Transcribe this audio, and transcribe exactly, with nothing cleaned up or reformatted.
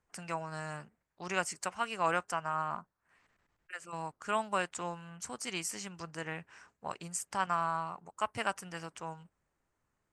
같은 경우는 우리가 직접 하기가 어렵잖아. 그래서 그런 거에 좀 소질이 있으신 분들을 뭐 인스타나 뭐 카페 같은 데서 좀